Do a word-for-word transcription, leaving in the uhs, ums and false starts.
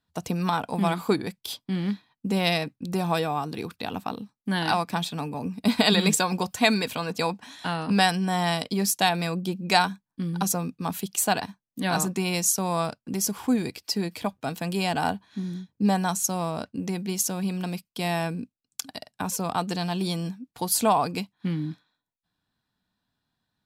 åtta timmar och vara mm. sjuk. Mm. Det, det har jag aldrig gjort i alla fall. Nej. Ja, kanske någon gång. Eller mm. liksom gått hem ifrån ett jobb. Ja. Men just det här med att gigga, mm. alltså man fixar det. Ja. Alltså det är så, det är så sjukt hur kroppen fungerar. Mm. Men alltså det blir så himla mycket alltså adrenalinpåslag. Mm.